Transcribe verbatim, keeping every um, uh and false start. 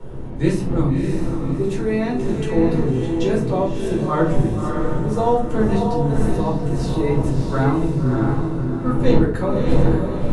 This room, picturesque and total, just opposite Marjorie's, was all furnished in the softest shades of brown and blue, her favorite colors.